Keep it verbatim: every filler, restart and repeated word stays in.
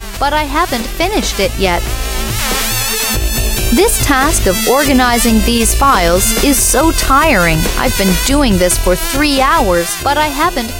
but I haven't finished it yet. This task of organizing these files is so tiring. I've been doing this for three hours, but I haven't